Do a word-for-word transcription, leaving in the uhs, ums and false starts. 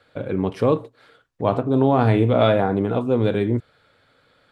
الماتشات. واعتقد ان هو هيبقى يعني من افضل المدربين